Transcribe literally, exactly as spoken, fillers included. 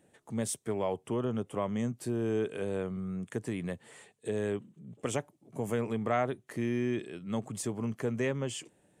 Começo pela autora, naturalmente, um, Catarina. Uh, para já convém lembrar que não conheceu Bruno Candé, mas